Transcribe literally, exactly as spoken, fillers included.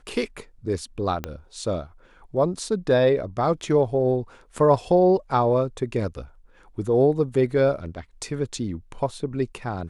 Kick this bladder, sir, once a day about your hall for a whole hour together, with all the vigour and activity you possibly can,